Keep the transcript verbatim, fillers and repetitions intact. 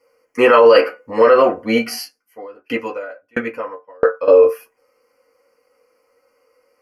you know, like one of the weeks for the people that do become a part of